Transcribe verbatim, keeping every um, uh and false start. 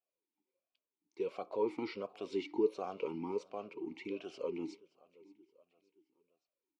Der Verkäufer schnappte sich kurzerhand ein Maßband und hielt es an das